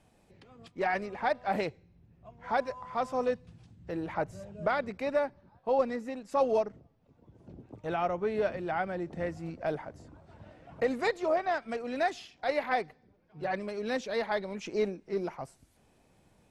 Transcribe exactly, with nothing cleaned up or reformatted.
يعني الحد اهي حصلت الحادثه. بعد كده هو نزل صور العربيه اللي عملت هذه الحادثه. الفيديو هنا ما يقولناش اي حاجه، يعني ما يقولناش اي حاجه، ما يقولش ايه ايه اللي حصل.